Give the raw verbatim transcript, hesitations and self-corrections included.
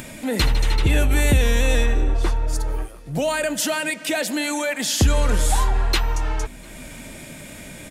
Me, you bitch. Boy, I'm trying to catch me with the shooters.